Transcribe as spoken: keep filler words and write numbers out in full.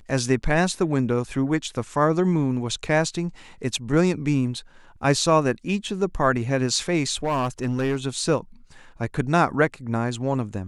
As they passed the window through which the farther moon was casting its brilliant beams, I saw that each of the party had his face swathed in layers of silk. I could not recognize one of them.